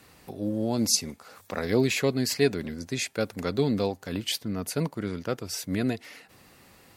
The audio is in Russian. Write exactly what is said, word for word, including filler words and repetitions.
Уонсинг провел еще одно исследование. В две тысячи пятом году он дал количественную оценку результатов смены